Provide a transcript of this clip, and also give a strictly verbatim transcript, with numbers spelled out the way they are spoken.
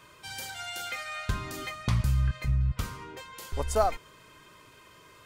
What's up?